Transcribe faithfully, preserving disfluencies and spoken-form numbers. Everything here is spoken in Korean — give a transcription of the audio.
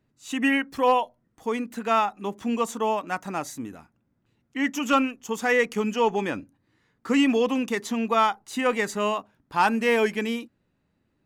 십일 퍼센트포인트가 높은 것으로 나타났습니다. 일주 전 조사에 견주어 보면 거의 모든 계층과 지역에서 반대 의견이